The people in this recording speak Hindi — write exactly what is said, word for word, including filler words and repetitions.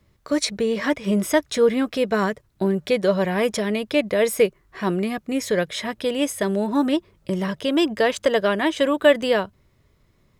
कुछ बेहद हिंसक चोरियों के बाद उनके दोहराए जाने के डर से हमने अपनी सुरक्षा के लिए समूहों में इलाके में गश्त लगाना शुरू कर दिया।